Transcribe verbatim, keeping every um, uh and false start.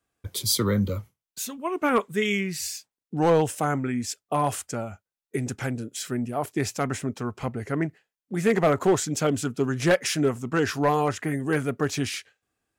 to surrender. So what about these royal families after independence for India, after the establishment of the Republic? I mean, we think about, of course, in terms of the rejection of the British Raj, getting rid of the British